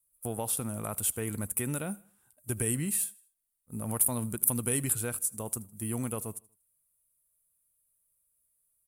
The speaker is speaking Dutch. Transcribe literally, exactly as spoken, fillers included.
volwassenen laten spelen met kinderen, de baby's. En dan wordt van de, van de baby gezegd dat de, de jongen dat dat